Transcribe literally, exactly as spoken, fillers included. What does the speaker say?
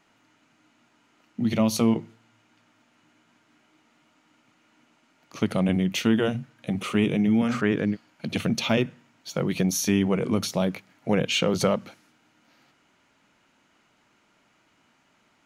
We can also click on a new trigger and create a new one, create a, new, a different type so that we can see what it looks like when it shows up.